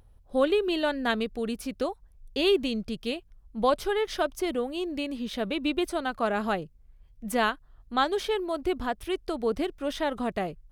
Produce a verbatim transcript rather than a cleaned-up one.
হোলি মিলন নামে পরিচিত এই দিনটিকে বছরের সবচেয়ে রঙিন দিন হিসাবে বিবেচনা করা হয়, যা মানুষের মধ্যে ভ্রাতৃত্ববোধের প্রসার ঘটায়।